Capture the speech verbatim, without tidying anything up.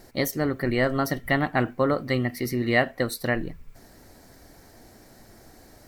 Es la localidad más cercana al polo de inaccesibilidad de Australia.